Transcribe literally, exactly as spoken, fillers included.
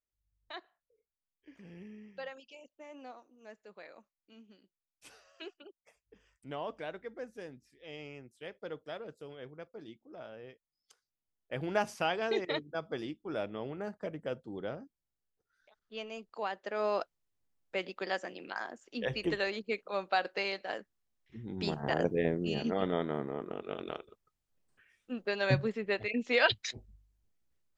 Para mí que este no, no es tu juego. Ujú. No, claro que pensé en, en Shrek, pero claro, eso es una película. de- es una saga de una película, no una caricatura. Tiene cuatro películas animadas y Es sí te que, lo dije como parte de las pistas. madre mía, no, Ujú. no, no, no, no, no, no. Tú no me pusiste atención.